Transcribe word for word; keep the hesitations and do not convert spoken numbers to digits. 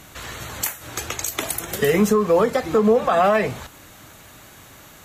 Chuyện xui rủi chắc tôi muốn bà ơi.